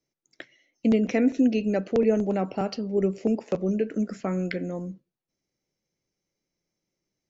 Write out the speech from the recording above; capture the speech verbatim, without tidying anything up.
In den Kämpfen gegen Napoleon Bonaparte wurde Funk verwundet und gefangen genommen.